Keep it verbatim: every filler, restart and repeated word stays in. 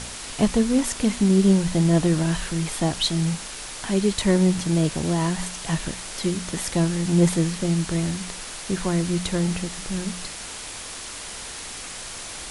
At the risk of meeting with another rough reception, I determined to make a last effort to discover Missus Van Brandt before I returned to the boat.